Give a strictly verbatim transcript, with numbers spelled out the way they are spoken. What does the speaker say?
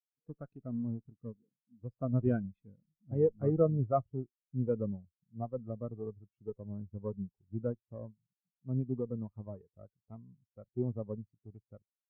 To takie tam moje tylko zastanawianie się. A Iron jest zawsze niewiadomą, nawet dla bardzo dobrze przygotowanych zawodników. Widać to, no niedługo będą Hawaje, tak? Tam startują zawodnicy, którzy